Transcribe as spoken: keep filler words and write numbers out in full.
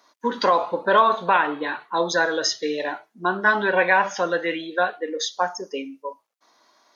Purtroppo però sbaglia a usare la sfera, mandando il ragazzo alla deriva dello spazio-tempo.